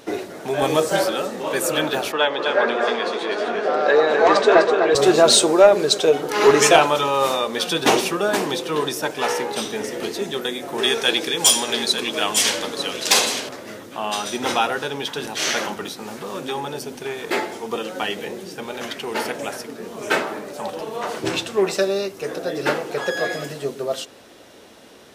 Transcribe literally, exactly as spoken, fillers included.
Mohammad Mishra, president Jharsuguda amateur bodybuilding association. Mister Jharsuguda, mister Odisha हमर mister Jharsuguda and mister Odisha classic championship अछि जोटा कि बीस तारिख रे मनमोहन मिसाइल ग्राउंड के तक चलछि। दिन बारह रे मिस्टर झारसुगुड़ा कंपटीशन हबो, जो माने सेथरे ओवरऑल पाइबे से माने मिस्टर ओडिशा क्लासिक रे समर्थन। मिस्टर ओडिशा रे केतेटा जिल्ला केते प्रतिनिधि जोग दबार